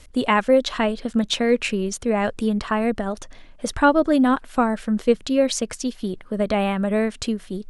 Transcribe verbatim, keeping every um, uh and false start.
The average height of mature trees throughout the entire belt is probably not far from fifty or sixty feet with a diameter of two feet.